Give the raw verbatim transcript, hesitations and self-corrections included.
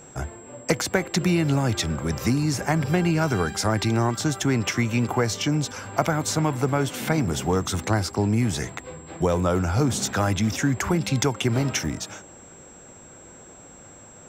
Expect to be enlightened with these and many other exciting answers to intriguing questions about some of the most famous works of classical music. Well-known hosts guide you through twenty documentaries